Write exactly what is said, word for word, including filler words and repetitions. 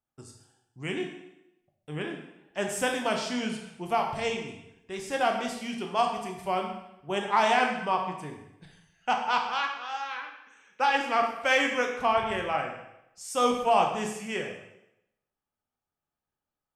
Really? Really? And selling my shoes without paying me. They said I misused the marketing fund when I am marketing. That is my favorite Kanye line so far this year.